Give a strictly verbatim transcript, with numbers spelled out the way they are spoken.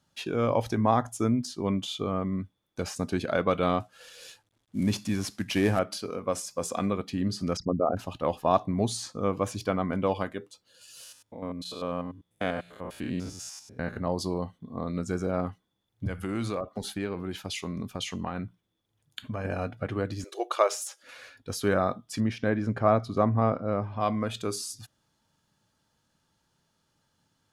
äh, auf dem Markt sind und ähm, dass natürlich Alba da nicht dieses Budget hat, was, was andere Teams und dass man da einfach da auch warten muss, äh, was sich dann am Ende auch ergibt. Und äh, für ihn ist es ja genauso äh, eine sehr, sehr nervöse Atmosphäre, würde ich fast schon, fast schon meinen. Weil, ja, weil du ja diesen Druck hast, dass du ja ziemlich schnell diesen Kader zusammen ha- äh, haben möchtest.